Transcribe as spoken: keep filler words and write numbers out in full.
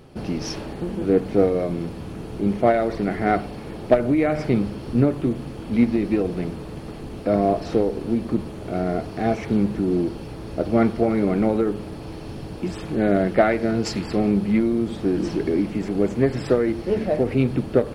Mm-hmm. That um, in five hours and a half, but we asked him not to leave the building, uh, so we could uh, ask him to, at one point or another, his uh, guidance, his own views, his, if it was necessary okay. for him to talk